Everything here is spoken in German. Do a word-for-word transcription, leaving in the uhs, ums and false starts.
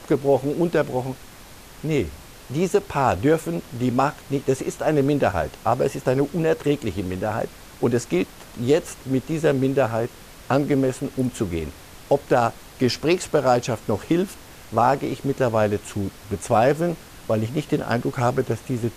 abgebrochen, unterbrochen. Nee, diese paar dürfen die Macht nicht, das ist eine Minderheit, aber es ist eine unerträgliche Minderheit und es gilt jetzt mit dieser Minderheit angemessen umzugehen. Ob da Gesprächsbereitschaft noch hilft, wage ich mittlerweile zu bezweifeln, weil ich nicht den Eindruck habe, dass diese